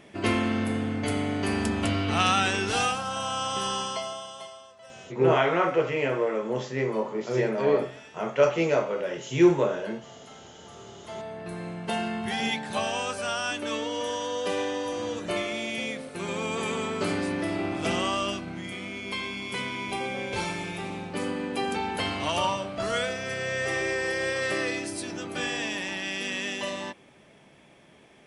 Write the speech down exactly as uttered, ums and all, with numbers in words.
No, I'm not talking about a Muslim or Christian. I mean, or, I'm talking about a human. Because I know he first loved me. All praise to the man.